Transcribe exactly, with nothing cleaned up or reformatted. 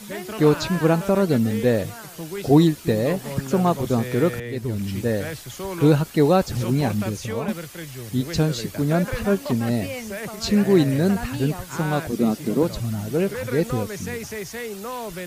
학교 친구랑 떨어졌는데 고일 때 특성화고등학교를 가게 되었는데 그 학교가 적응이 안 돼서 이천십구 년 팔월쯤에 친구 있는 다른 특성화고등학교로 전학을 가게 되었습니다.